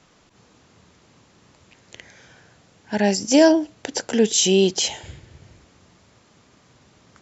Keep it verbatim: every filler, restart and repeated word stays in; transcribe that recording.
раздел подключить